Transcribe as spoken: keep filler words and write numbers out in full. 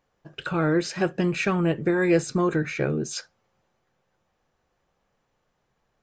Concept cars have been shown at various motor shows.